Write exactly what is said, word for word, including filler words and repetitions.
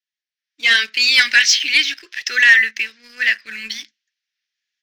Il y a un pays en particulier du coup, plutôt la le Pérou, la Colombie?